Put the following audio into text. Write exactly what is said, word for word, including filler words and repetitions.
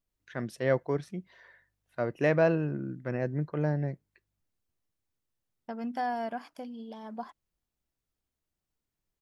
شمسية وكرسي، فبتلاقي بقى البني آدمين كلها هناك. طب انت رحت البحر؟